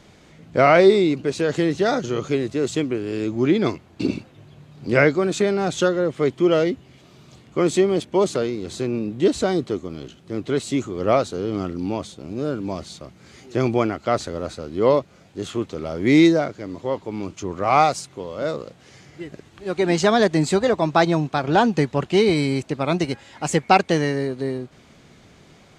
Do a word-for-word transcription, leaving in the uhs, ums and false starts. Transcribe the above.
Ahí empecé a jinetear, yo jineteo siempre de gurino. Y ahí conocí una chácara de factura ahí. Conocí a mi esposa ahí, hace diez años estoy con ella. Tengo tres hijos, gracias a Dios, una hermosa, una hermosa. Tengo buena casa, gracias a Dios. Disfruto la vida, que mejor como un churrasco. ¿eh? Lo que me llama la atención es que lo acompaña un parlante. ¿Por qué este parlante que hace parte de...? de...